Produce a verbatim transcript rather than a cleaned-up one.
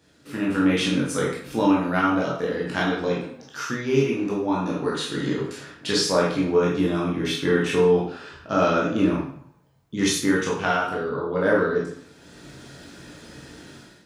different information that's like flowing around out there and kind of like creating the one that works for you, just like you would, you know, your spiritual, uh, you know, your spiritual path or, or whatever.